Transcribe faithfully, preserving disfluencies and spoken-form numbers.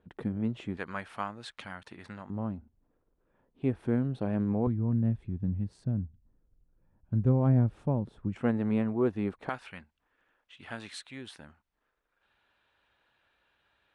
but convince you that my father's character is not mine. He affirms I am more your nephew than his son, and though I have faults which render me unworthy of Catherine, she has excused them.